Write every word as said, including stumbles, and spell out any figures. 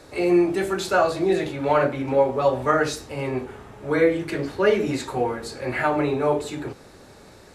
In different styles of music, you want to be more well versed in where you can play these chords and how many notes you can